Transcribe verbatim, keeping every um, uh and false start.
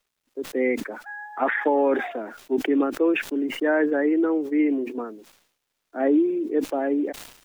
Peteca, a força. O que matou os policiais aí não vimos, mano. Aí, epa, aí